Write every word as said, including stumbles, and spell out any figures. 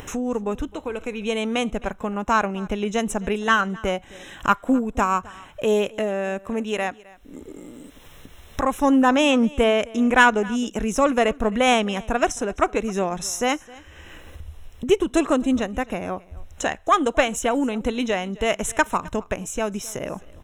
furbo e tutto quello che vi viene in mente per connotare un'intelligenza brillante, acuta e, eh, come dire, profondamente in grado di risolvere problemi attraverso le proprie risorse, di tutto il contingente acheo. Cioè, quando pensi a uno intelligente e scafato, pensi a Odisseo.